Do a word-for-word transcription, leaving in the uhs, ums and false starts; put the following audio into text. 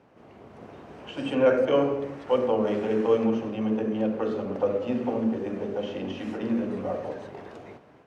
Și ce reacție pot da i direttori mussolini di mia personalità di comunicazione da scienze free del barco.